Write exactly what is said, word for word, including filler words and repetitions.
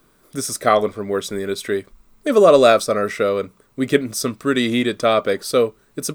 This is Colin from Worse in the Industry. We have a lot of laughs on our show, and we get into some pretty heated topics, so it's a